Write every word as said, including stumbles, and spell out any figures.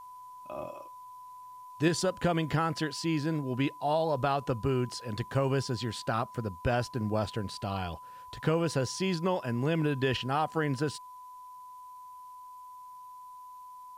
Uh, this upcoming concert season will be all about the boots, and Tecovas is your stop for the best in Western style. Tecovas has seasonal and limited edition offerings this